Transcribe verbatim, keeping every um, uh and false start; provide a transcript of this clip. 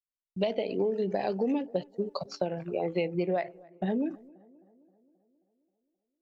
بدأ يقول بقى جُمل بس مكسّرة، يعني زي دلوقتي فاهمة؟